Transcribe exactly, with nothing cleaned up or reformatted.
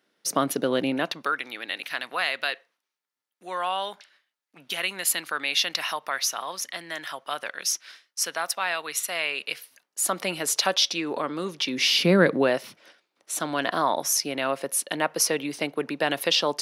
responsibility, not to burden you in any kind of way, but we're all getting this information to help ourselves and then help others. So that's why I always say, if something has touched you or moved you, share it with someone else. You know, if it's an episode you think would be beneficial